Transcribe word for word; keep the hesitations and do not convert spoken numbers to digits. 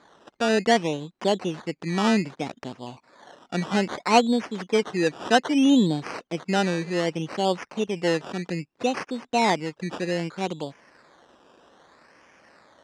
by a devil judges that the mind of that devil, and hence Agnes is guilty of such a meanness as many who are themselves capable of something just as bad will consider incredible.